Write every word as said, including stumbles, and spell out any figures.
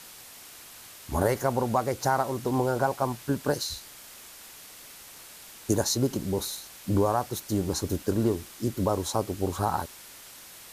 Mereka berbagai cara untuk mengagalkan Pilpres. Tidak sedikit bos, dua ratus tujuh puluh satu triliun itu baru satu perusahaan.